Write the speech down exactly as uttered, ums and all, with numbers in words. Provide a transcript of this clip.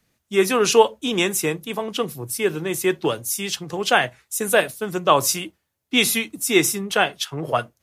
也就是说，一年前地方政府借的那些短期城投债，现在纷纷到期，必须借新债偿还。